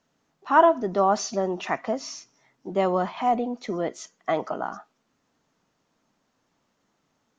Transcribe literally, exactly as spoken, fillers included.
Part of the Dorsland trekkers, they were heading towards Angola.